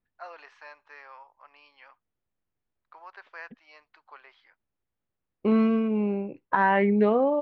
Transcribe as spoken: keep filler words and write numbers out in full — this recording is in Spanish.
adolescente o, o niño, ¿cómo te fue a ti en tu colegio? Mm, ay, no.